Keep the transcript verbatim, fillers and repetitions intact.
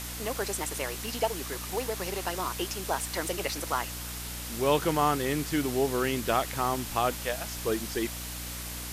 No purchase necessary. V G W Group. Void where prohibited by law. eighteen plus. Terms and conditions apply. Welcome on into the Wolverine dot com podcast. Clayton Safe